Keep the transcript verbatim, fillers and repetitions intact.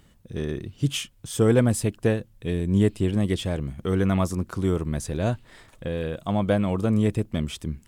e, hiç söylemesek de e, niyet yerine geçer mi? Öğle namazını kılıyorum mesela e, ama ben orada niyet etmemiştim.